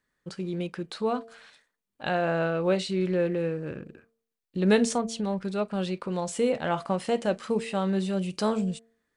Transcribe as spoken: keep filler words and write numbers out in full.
entre guillemets que toi. Heu, ouais, j'ai eu le le le même sentiment que toi quand j'ai commencé, alors qu'en fait, après, au fur et à mesure du temps, je me suis